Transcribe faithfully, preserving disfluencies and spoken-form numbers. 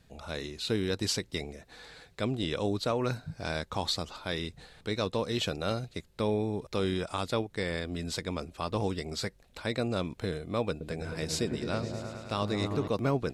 係需要一啲適應嘅。咁而澳洲呢，誒、呃、確實係比較多 Asian 啦，亦都對亞洲嘅麵食嘅文化都好認識。睇緊啊，譬如 Melbourne 定係 Sydney 啦，但我哋亦都覺得 Melbourne